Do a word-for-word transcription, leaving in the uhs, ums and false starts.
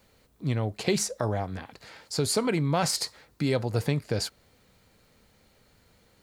you know, case around that. So somebody must be able to think this.